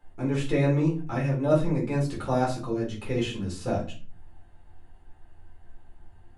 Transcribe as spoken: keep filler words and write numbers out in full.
Understand me, I have nothing against a classical education as such.